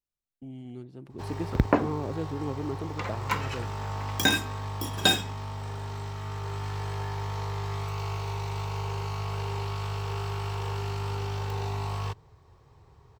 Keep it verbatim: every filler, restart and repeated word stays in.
Mm, No, yo tampoco. Sé que está no, hacia el sur, no, pero no tampoco tan hacia el sur.